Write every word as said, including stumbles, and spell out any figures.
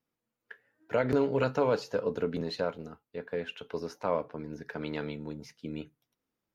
"Pragnę uratować tę odrobinę ziarna, jaka jeszcze pozostała pomiędzy kamieniami młyńskimi."